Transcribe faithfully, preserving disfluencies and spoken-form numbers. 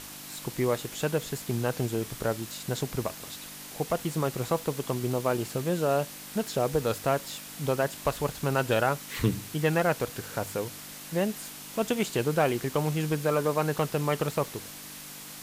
skupiła się przede wszystkim na tym, żeby poprawić naszą prywatność. Chłopaki z Microsoftu wykombinowali sobie, że no trzeba by dostać, dodać password managera i generator tych haseł. Więc oczywiście dodali, tylko musisz być zalogowany kontem Microsoftu.